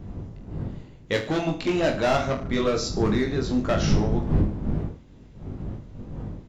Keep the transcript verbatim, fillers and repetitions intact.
É como quem agarra pelas orelhas um cachorro